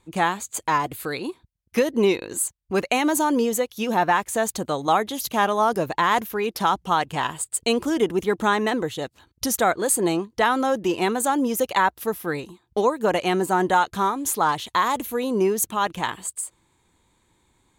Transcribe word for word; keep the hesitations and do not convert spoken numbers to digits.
podcasts ad-free? Good news! With Amazon Music, you have access to the largest catalog of ad-free top podcasts included with your Prime membership. To start listening, download the Amazon Music app for free or go to amazon.com slash ad-free news podcasts.